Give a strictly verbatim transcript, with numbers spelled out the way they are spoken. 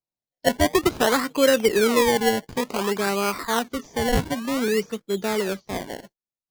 އެފަކުތު ފަރަހުކުރައްވި އިލްމުވެރިޔަކު ކަމުގައިވާ ޙާފިظު ޞަލާޙުއްދީނު ޔޫސުފު ވިދާޅުވެފައިވެ